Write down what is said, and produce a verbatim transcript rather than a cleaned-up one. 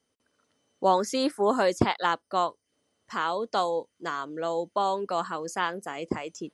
黃師傅去赤鱲角跑道南路幫個後生仔睇鐵路